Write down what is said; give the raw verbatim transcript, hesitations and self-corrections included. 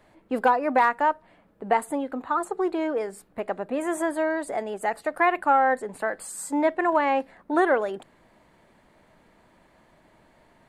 You've got your backup. The best thing you can possibly do is pick up a piece of scissors and these extra credit cards and start snipping away, literally.